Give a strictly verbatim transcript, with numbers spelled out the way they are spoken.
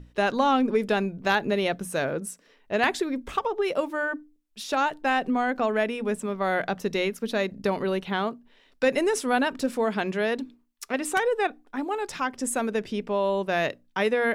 that long, that we've done that many episodes. And actually, we probably overshot that mark already with some of our up-to-dates, which I don't really count. But in this run-up to four hundred, I decided that I want to talk to some of the people that either